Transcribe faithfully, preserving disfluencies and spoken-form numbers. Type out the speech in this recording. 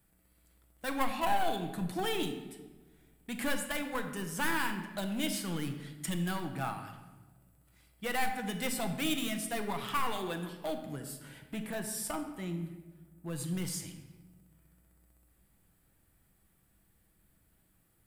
They were whole, complete, because they were designed initially to know God. Yet after the disobedience, they were hollow and hopeless because something was missing.